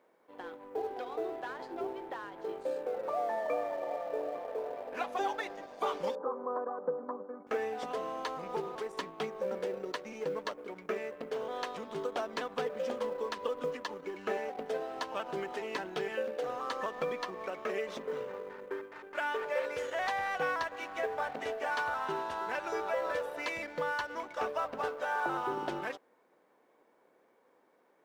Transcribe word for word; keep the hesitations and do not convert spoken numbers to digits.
O dono das novidades. Rafael Beat, vamos! Camarada que não tem festa, um pouco com esse beat na melodia, nova trombeta. Junto toda a minha vibe, juro com todo tipo de letra. Quatro me tem alerta, falta bico da testa. Pra aquele era que quer fatigar, Melo e vem lá em cima, nunca vai pagar.